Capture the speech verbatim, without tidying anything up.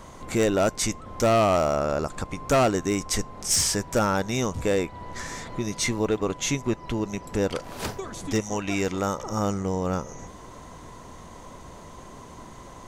che è la città, la capitale dei Cesetani, ok? Quindi ci vorrebbero cinque turni per demolirla. Allora